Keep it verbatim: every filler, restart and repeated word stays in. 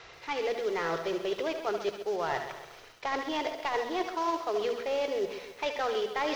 ให้ฤดูหนาวเต็มไปด้วยความเจ็บปวดการเฮี้ยการเฮี้ยข้องของยูเครนให้เกาหลีใต้